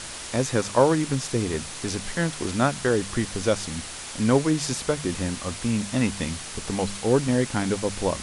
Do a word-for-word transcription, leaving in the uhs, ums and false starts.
As has already been stated, his appearance was not very prepossessing, and nobody suspected him of being anything but the most ordinary kind of a plug.